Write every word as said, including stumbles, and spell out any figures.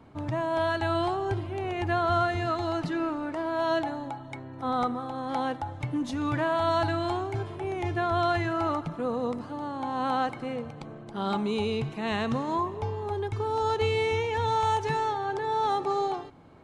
আমার জুড়ালো হৃদয় প্রভাতে আমি কেমন